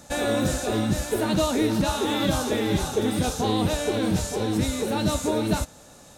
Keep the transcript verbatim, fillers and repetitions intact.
صدا هجده ایرانی تو سپاهه سیزد و پونزده